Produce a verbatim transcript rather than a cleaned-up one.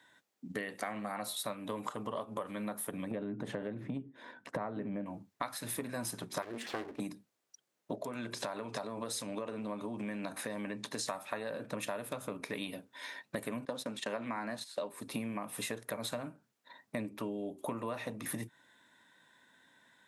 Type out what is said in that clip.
بتتعامل مع ناس مثلا عندهم خبرة أكبر منك في المجال اللي أنت شغال فيه، بتتعلم منهم. عكس الفريلانس أنت بتتعلمش حاجة جديدة، وكل اللي بتتعلمه بتتعلمه بس مجرد إنه مجهود منك، فاهم إن أنت تسعى في حاجة أنت مش عارفها فبتلاقيها. لكن أنت مثلا شغال مع ناس أو في تيم مع- في شركة مثلا، أنتوا كل واحد بيفيد